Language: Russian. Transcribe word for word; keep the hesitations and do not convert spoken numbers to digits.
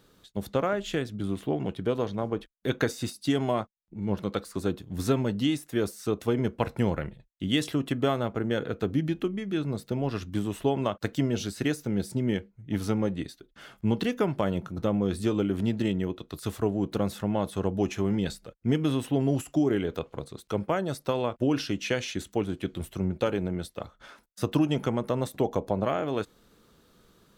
Но вторая часть, безусловно, у тебя должна быть экосистема, можно так сказать, взаимодействия с твоими партнерами. И если у тебя, например, это би би ту би бизнес, ты можешь, безусловно, такими же средствами с ними и взаимодействовать. Внутри компании, когда мы сделали внедрение, вот эту цифровую трансформацию рабочего места, мы, безусловно, ускорили этот процесс. Компания стала больше и чаще использовать этот инструментарий на местах. Сотрудникам это настолько понравилось.